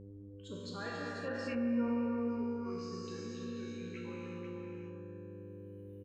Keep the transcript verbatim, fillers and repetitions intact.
Zurzeit ist er Senior für President der Detroit Red Wings.